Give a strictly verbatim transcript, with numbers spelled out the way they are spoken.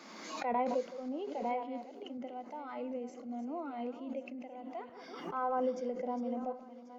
కడాయి పెట్టుకొని కడాయి హీట్ ఎక్కిన తర్వాత ఆయిల్ వేసుకున్నాను. ఆయిల్ హీట్ ఎక్కిన తర్వాత ఆవాలు, జీలకర్ర, మినపప్పు